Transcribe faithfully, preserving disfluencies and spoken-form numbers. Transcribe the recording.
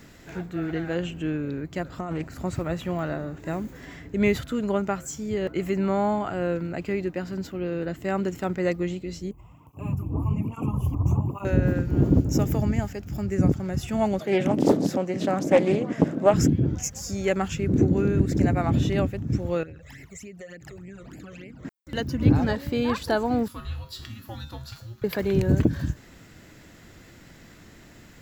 de l'élevage de caprins avec transformation à la ferme, mais surtout une grande partie euh, événements, euh, accueil de personnes sur le, la ferme, d'être ferme pédagogique aussi. Euh, donc on est venu aujourd'hui pour euh, s'informer, en fait, prendre des informations, rencontrer les gens qui se sont déjà installés, voir ce, ce qui a marché pour eux ou ce qui n'a pas marché, en fait, pour euh, essayer d'adapter au mieux notre projet. L'atelier qu'on a fait juste avant, il fallait retirer, il fallait en petit groupe. Il fallait euh,